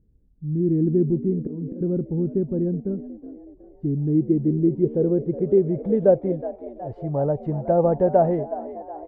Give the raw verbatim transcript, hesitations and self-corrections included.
मी railway booking काउंटरवर पोहोचेपर्यंत चेन्नई ते दिल्लीची सर्व तिकिटे विकली जातील अशी मला चिंता वाटत आहे.